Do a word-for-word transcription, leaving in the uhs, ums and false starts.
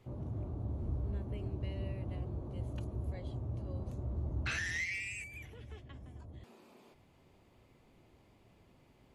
Nothing better than this fresh toast.